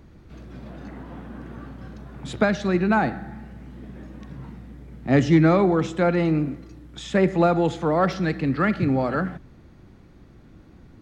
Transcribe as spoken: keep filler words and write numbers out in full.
especially tonight. As you know, we're studying safe levels for arsenic in drinking water.